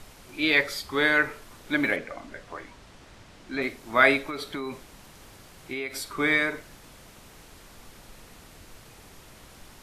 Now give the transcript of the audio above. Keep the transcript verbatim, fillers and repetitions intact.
ax square, let me write down that for you. Like y equals to ax square